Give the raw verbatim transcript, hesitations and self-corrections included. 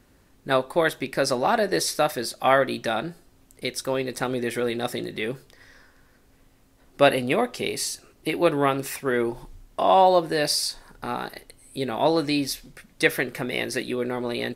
Now, of course, because a lot of this stuff is already done, it's going to tell me there's really nothing to do. But in your case, it would run through all of this, uh, you know, all of these different commands that you would normally enter